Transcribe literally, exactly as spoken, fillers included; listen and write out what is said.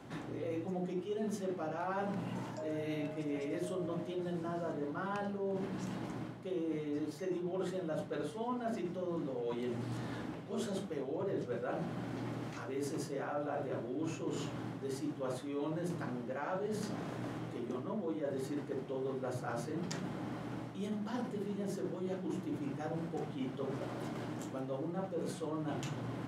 eh, como que quieren separar, eh, que eso no tiene nada de malo, que se divorcien las personas y todos lo oyen. Cosas peores, ¿verdad? A veces se habla de abusos, de situaciones tan graves que yo no voy a decir que todos las hacen. Y en parte, fíjense, voy a justificar un poquito. Cuando una persona